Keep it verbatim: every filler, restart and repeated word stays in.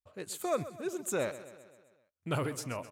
It's fun, isn't it? No, it's not.